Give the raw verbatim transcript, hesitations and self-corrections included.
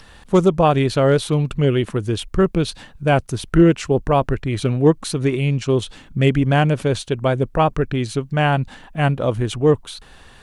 For the bodies are assumed merely for this purpose, that the spiritual properties and works of the angels may be manifested by the properties of man and of his works.